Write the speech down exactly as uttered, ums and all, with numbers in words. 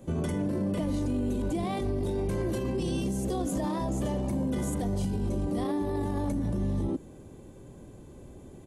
Každý den místo zázraků stačí nám.